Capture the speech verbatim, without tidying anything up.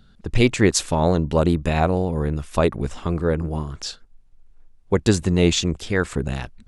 The patriots fall in bloody battle or in the fight with hunger and want. What does the nation care for that?